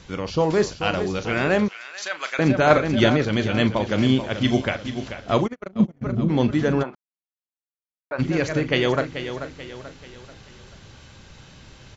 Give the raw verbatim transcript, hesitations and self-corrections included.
Hidrosolves, ara ho desgranarem, anem tard i a més a més anem pel camí equivocat. Avui Montilla en una garantia té que hi haurà...